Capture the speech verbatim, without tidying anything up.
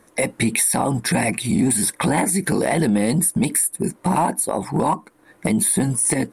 epic soundtrack uses classical elements mixed with parts of rock and synthesizer